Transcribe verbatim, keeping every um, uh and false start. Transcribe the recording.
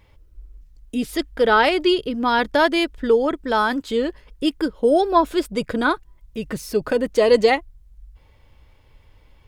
इस कराए दी इमारता दे फ्लोर प्लान च इक होम आफिस दिक्खना इक सुखद चरज ऐ।